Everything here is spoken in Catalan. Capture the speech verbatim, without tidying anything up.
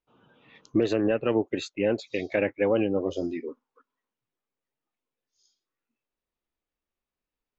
Més enllà trobo cristians que encara creuen i no gosen dir-ho.